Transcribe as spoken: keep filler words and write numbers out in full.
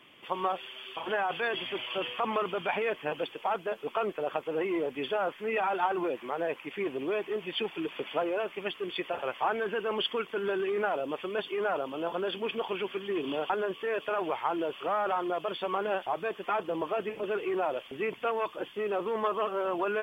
فما احنا عباد تتخمر بحياتها باش تتعدى القنطرة، خاطر هي ديجا ثنية على الواد، معناها كيف يفيض الواد انت تشوف التغيرات كيفاش تمشي تعرف. عندنا زاد مشكلة الإنارة، ما فماش إنارة، ما نجموش نخرجوا في الليل، عندنا نساء تروح، عندنا صغار، عندنا برشا معناها عباد تتعدى مغادي من غير إنارة. زيد توق السنين هذوما ولا